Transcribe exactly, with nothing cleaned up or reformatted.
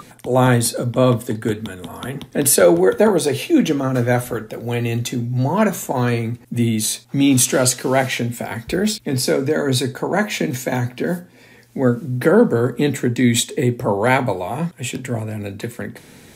lies above the Goodman line. And so we're, there was a huge amount of effort that went into modifying these mean stress correction factors. And so there is a correction factor where Gerber introduced a parabola. I should draw that in a different